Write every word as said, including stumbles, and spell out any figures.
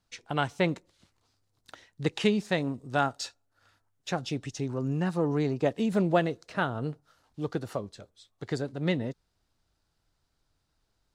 And I think the key thing that ChatGPT will never really get, even when it can, look at the photos, because at the minute,